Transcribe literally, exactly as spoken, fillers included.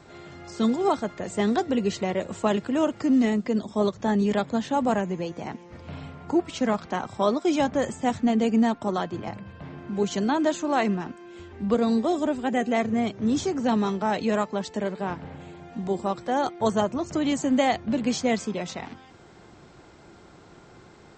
Соңгы вакытта сәнгать белгечләре фольклор көннән-көн халыктан ераклаша бара дип әйтә. Күп очракта халык иҗаты сәхнәдә генә кала диләр. Бу чыннан да шулаймы? Борынгы гырыф-гадәтләрне ничек заманга яраклаштырырга? Бу хакта Азатлык студиясендә белгечләр сөйләшә.